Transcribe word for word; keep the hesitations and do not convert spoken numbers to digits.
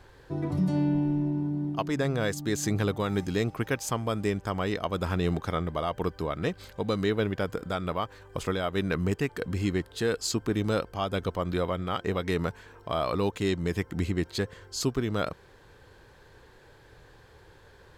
අපි දැන් S B S Sinhala ගුවන්විදුලියෙන් cricket සම්බන්ධයෙන් තමයි අවධානය යොමු කරන්න බලාපොරොත්තු වෙන්නේ. ඔබ මේ වන විටත් දන්නවා ඕස්ට්‍රේලියාවෙන් මෙතෙක් බිහිවෙච්ච සුපිරිම පාදක පන්දු යවන්නා, ඒ වගේම ලෝකයේ මෙතෙක් බිහිවෙච්ච සුපිරිම